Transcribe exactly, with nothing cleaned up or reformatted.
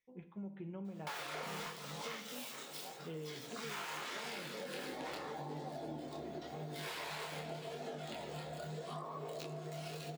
es como que no me la entonces eh, tuve